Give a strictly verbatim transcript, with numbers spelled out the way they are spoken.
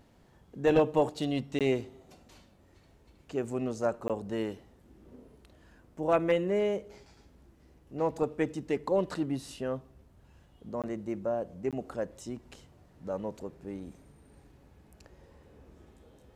de l'opportunité que vous nous accordez pour amener notre petite contribution dans les débats démocratiques dans notre pays.